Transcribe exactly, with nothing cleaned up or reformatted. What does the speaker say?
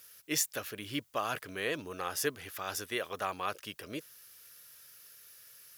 اس تفریحی پارک میں مناسب حفاظتی اقدامات کی کمی